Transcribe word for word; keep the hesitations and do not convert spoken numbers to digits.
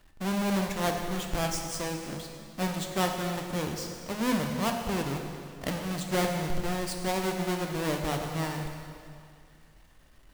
One woman tried to push past the soldiers and was struck in the face. A woman, not forty, and who was dragging a poor, squalid little boy by the hand.